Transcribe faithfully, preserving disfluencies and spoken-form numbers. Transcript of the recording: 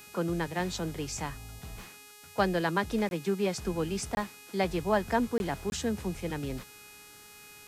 con una gran sonrisa. Cuando la máquina de lluvia estuvo lista, la llevó al campo y la puso en funcionamiento.